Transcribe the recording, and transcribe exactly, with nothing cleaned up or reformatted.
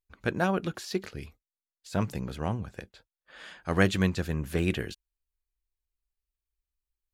but now it looked sickly. Something was wrong with it. A regiment of invaders